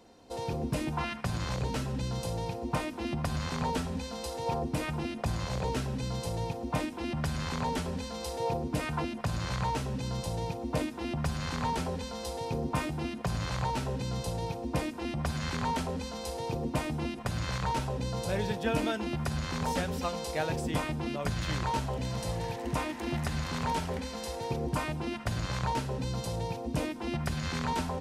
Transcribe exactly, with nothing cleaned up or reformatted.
Ladies and gentlemen, Samsung Galaxy Note two.